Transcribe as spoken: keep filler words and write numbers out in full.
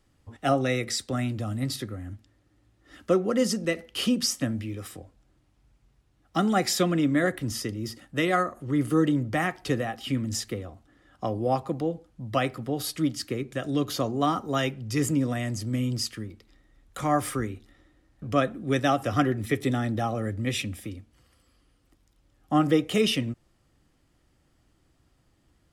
L A explained on Instagram. But what is it that keeps them beautiful? Unlike so many American cities, they are reverting back to that human scale, a walkable, bikeable streetscape that looks a lot like Disneyland's Main Street, car-free, but without the one hundred fifty-nine dollars admission fee. On vacation,